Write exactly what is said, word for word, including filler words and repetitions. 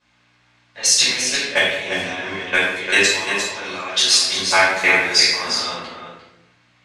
Estimated at in millimeter, it is one of the largest impact craters on Earth.